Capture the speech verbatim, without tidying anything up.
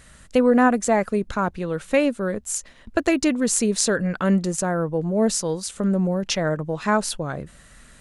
They were not exactly popular favorites, but they did receive certain undesirable morsels from the more charitable housewife.